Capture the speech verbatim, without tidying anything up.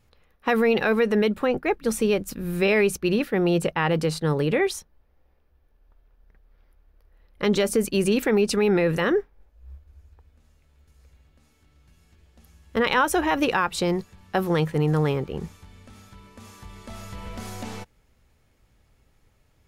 Hovering over the midpoint grip, you'll see it's very speedy for me to add additional leaders. And just as easy for me to remove them. And I also have the option of lengthening the landing.